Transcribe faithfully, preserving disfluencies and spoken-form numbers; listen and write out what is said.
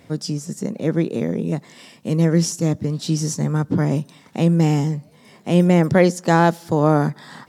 Lord Jesus, in every area, in every step. In Jesus' name I pray. Amen. Amen. Praise God for